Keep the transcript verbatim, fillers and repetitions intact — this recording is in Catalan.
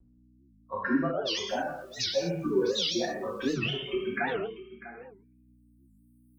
El clima mexicà està influenciat pel clima tropical.